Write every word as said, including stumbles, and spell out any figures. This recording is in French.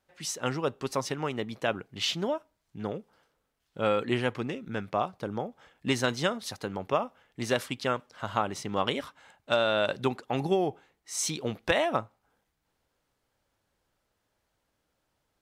puisse un jour être potentiellement inhabitable. Les Chinois? Non. Euh, les Japonais? Même pas tellement. Les Indiens? Certainement pas. Les Africains? Haha, laissez-moi rire. Euh, donc, en gros, si on perd,